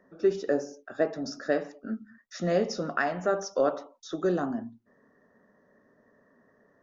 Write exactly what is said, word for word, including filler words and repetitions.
Ermöglicht es Rettungskräften, schnell zum Einsatzort zu gelangen.